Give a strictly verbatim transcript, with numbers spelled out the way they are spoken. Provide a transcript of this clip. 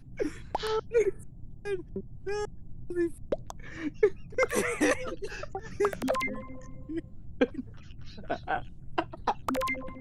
Holy